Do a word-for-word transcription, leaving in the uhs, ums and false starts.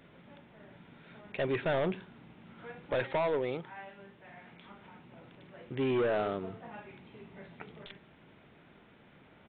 can be found by following the um,